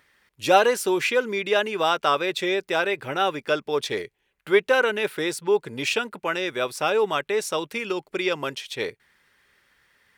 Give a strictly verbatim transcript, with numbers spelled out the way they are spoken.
જ્યારે સોશિયલ મીડિયાની વાત આવે છે ત્યારે ઘણા વિકલ્પો છે. ટ્વિટર અને ફેસબુક નિઃશંકપણે વ્યવસાયો માટે સૌથી લોકપ્રિય મંચ છે.